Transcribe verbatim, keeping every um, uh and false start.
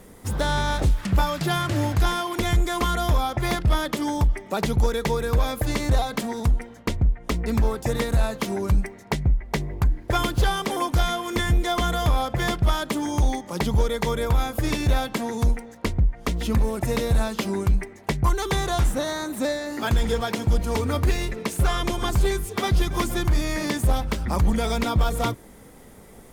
Pauchamuka unenge warova pepa tu, pachikorekore wafira tu, imboterera chuni. Pauchamuka unenge warova pepa tu, pachikorekore wafira tu, chimboterera chuni. Unomera zenze vanenge vachikuti unopisa muma streets vachikusimbisa, hakuna kana basa.